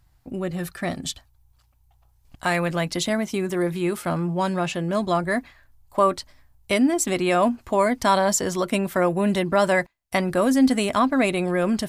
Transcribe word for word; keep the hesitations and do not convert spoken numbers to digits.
would have cringed. I would like to share with you the review from one Russian mill blogger. Quote, "In this video, poor Taras is looking for a wounded brother and goes into the operating room to